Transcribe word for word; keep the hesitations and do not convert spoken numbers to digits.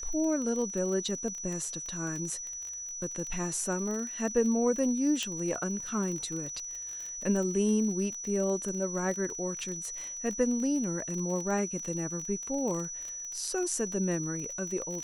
poor little village at the best of times, but the past summer had been more than usually unkind to it, and the lean wheat fields and the ragged orchards had been leaner and more ragged than ever before. So said the memory of the old